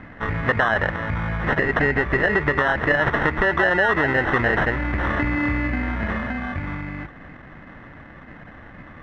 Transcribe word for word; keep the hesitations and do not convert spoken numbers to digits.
about it. To, to get the end of the broadcast, to take down alien information.